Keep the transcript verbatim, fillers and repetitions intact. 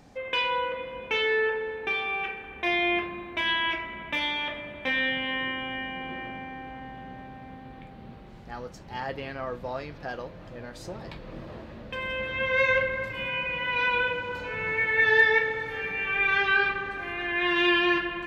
Now let's add in our volume pedal in our slide.